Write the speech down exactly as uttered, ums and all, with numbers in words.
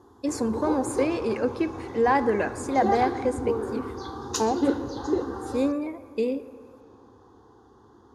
Ils sont prononcés et occupent la de leurs syllabaires respectifs, entre, signe et